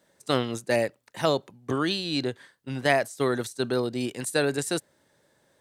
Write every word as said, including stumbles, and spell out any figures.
systems that help breed that sort of stability instead of the system.